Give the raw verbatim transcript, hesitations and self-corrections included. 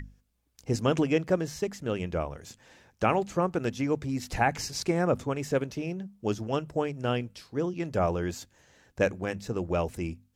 His monthly income is six million dollars. Donald Trump and the G O P's tax scam of twenty seventeen was one point nine trillion dollars that went to the wealthy